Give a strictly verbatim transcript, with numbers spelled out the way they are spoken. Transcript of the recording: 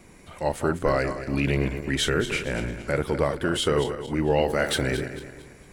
offered by leading research and medical doctors, so we were all vaccinated.